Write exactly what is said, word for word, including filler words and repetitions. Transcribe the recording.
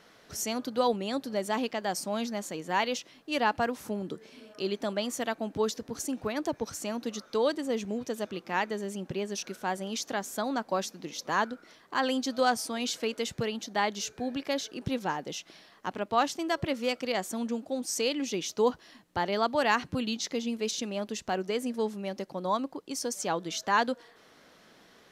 por cento do aumento das arrecadações nessas áreas irá para o fundo. Ele também será composto por cinquenta por cento de todas as multas aplicadas às empresas que fazem extração na costa do estado, além de doações feitas por entidades públicas e privadas. A proposta ainda prevê a criação de um conselho gestor para elaborar políticas de investimentos para o desenvolvimento econômico e social do estado,